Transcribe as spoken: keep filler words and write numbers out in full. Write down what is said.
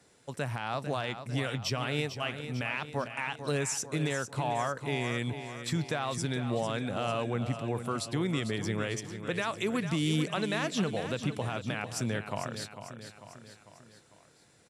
to have like you know giant like map or atlas in their car in two thousand one uh, when people were first doing the Amazing Race, but now it would be unimaginable that people have maps in their cars.